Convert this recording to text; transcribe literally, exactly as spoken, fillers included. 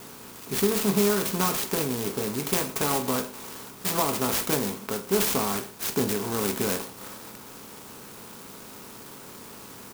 You see this in here? It's not spinning anything. You can't tell, but well, it's not spinning. But this side spins it really good.